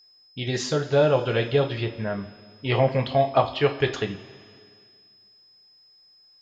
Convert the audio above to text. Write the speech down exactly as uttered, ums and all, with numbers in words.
Il est soldat lors de la guerre du Viêt Nam, y rencontrant Arthur Petrelli.